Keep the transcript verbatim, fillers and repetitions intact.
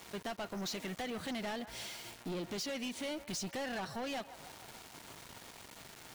etapa como secretario general, y el P S O E dice que si cae Rajoy